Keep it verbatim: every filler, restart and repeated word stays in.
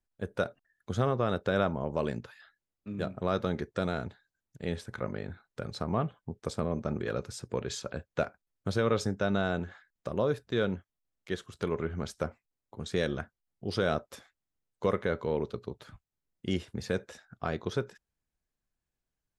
että kun sanotaan, että elämä on valintoja, mm. ja laitoinkin tänään Instagramiin tämän saman, mutta sanon tämän vielä tässä podissa, että mä seurasin tänään taloyhtiön keskusteluryhmästä, kun siellä useat korkeakoulutetut ihmiset, aikuiset,